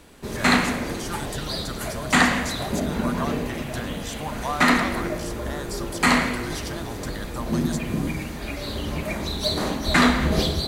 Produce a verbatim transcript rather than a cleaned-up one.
And subscribe to this channel to get the latest.